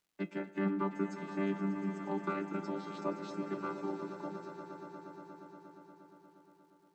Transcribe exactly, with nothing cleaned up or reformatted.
Ik erken dat dit gegeven niet altijd uit onze statistieken naar voren komt.